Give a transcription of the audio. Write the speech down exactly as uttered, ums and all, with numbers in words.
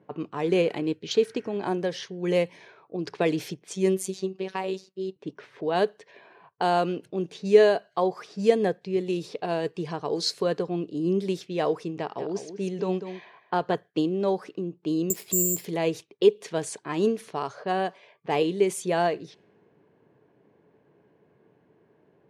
haben alle eine Beschäftigung an der Schule und qualifizieren sich im Bereich Ethik fort. Und hier auch hier natürlich die Herausforderung ähnlich wie auch in der, der Ausbildung, Ausbildung, aber dennoch in dem Sinn vielleicht etwas einfacher, weil es ja, ich